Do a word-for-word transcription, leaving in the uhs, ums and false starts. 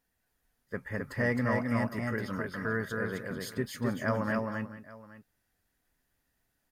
The pentagonal antiprism occurs as a constituent element